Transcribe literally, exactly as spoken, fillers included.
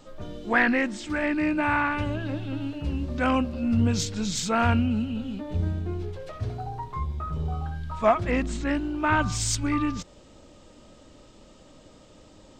When it's raining, I don't miss the sun, for it's in my sweetest